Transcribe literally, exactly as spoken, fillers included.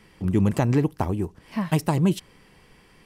อยู่เหมือนกันเล่นลูกเต๋าอยู่ไอน์สไตน์ไม่